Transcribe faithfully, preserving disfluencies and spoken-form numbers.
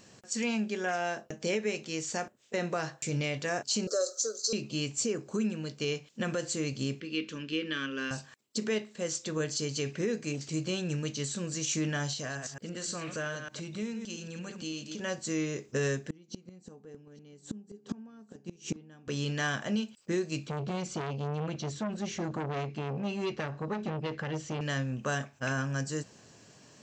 Triangular Tebeki Sapemba Juneta Chinda Chuchi Tse Kunimute number two gi Pigetunge Nala Tibet Festival Cheje Pyogi Tudin Nimuji Sungzi Shunasha in the Sonza Tudungi Nimuti Kinazu Pirijin Sobemune Sungzi Toma Kadishu Nambayina Ani Pyogi Tudin Segi Nimuji Sungzi Shugaweki Miyuta Kobakinge Karisina Ngazu